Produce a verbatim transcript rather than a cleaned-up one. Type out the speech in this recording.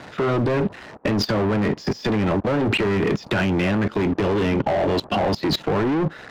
for a bit. And so when it's sitting in a learning period, it's dynamically building all those policies for you.